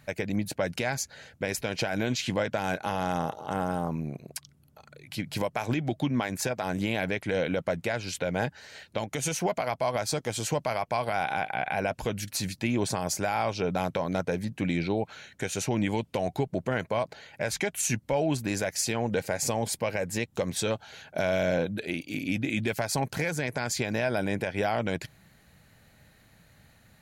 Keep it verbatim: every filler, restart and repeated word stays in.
Académie du podcast, ben c'est un challenge qui va être en, en, en Qui, qui va parler beaucoup de mindset en lien avec le, le podcast, justement. Donc, que ce soit par rapport à ça, que ce soit par rapport à, à, à la productivité au sens large dans, ton, dans ta vie de tous les jours, que ce soit au niveau de ton couple ou peu importe, est-ce que tu poses des actions de façon sporadique comme ça euh, et, et, et de façon très intentionnelle à l'intérieur d'un